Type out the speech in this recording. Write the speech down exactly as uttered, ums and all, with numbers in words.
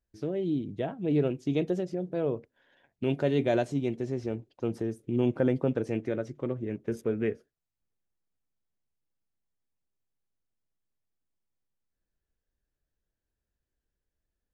eso y ya, me dijeron siguiente sesión, pero nunca llegué a la siguiente sesión, entonces nunca le encontré sentido a la psicología después de eso.